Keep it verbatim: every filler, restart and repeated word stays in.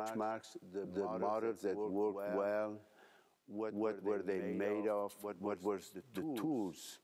marks, the, the models that worked well, what, what were they made of, what, what were the tools